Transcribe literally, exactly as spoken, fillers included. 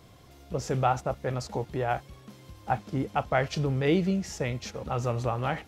você basta apenas copiar aqui a parte do Maven Central. Nós vamos lá no, ar